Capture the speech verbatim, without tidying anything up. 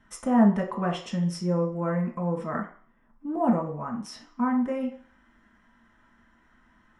Stand the questions you're worrying over. Moral ones, aren't they?